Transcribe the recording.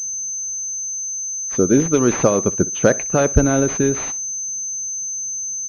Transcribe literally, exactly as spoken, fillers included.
So this is the result of the track type analysis.